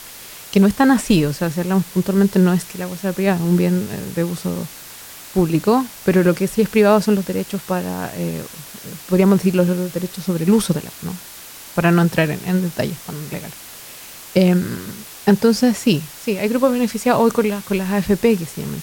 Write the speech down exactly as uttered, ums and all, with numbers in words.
que no es tan así, o sea, si hablamos puntualmente no es que el agua sea privada, es un bien de uso público, pero lo que sí es privado son los derechos para, eh, podríamos decir los, los derechos sobre el uso del agua, ¿no? Para no entrar en, en detalles tan legales. Eh, entonces sí, sí, hay grupos beneficiados hoy con, la, con las A F P que se llaman,